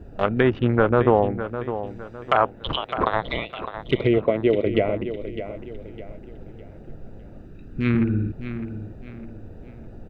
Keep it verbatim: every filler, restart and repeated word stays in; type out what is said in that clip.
啊，内心的那种啊，就可以缓解我的压力。嗯嗯嗯。